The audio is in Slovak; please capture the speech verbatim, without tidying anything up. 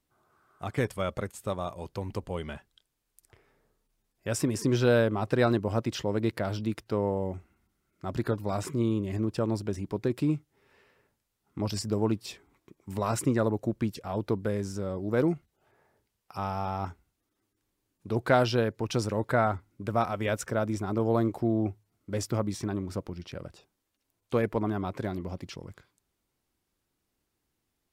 Aká je tvoja predstava o tomto pojme? Ja si myslím, že materiálne bohatý človek je každý, kto napríklad vlastní nehnuteľnosť bez hypotéky, môže si dovoliť vlastniť alebo kúpiť auto bez úveru a dokáže počas roka dva a viackrát ísť na dovolenku bez toho, aby si na ňu musel požičiavať. To je podľa mňa materiálne bohatý človek.